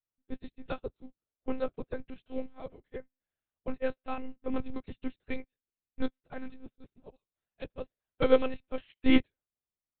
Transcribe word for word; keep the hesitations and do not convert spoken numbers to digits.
bis ich die Sache zu hundert Prozent durchdrungen habe, okay. Und erst dann, wenn man sie wirklich durchdringt, nützt einem dieses Wissen auch etwas. Weil wenn man nicht versteht,